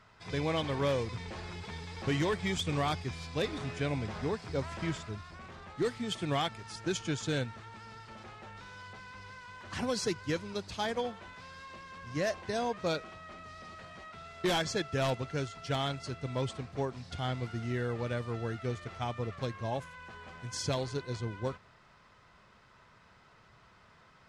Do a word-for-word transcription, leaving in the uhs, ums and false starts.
They went on the road. But your Houston Rockets, ladies and gentlemen, your of Houston, your Houston Rockets, this just in. I don't want to say give them the title yet, Dell, but yeah, I said Dell because John's at the most important time of the year or whatever where he goes to Cabo to play golf and sells it as a work